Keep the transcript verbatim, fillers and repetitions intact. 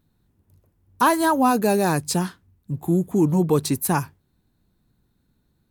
Anyanwụ agaghị acha nke ukwuu n'ụbọchị taa.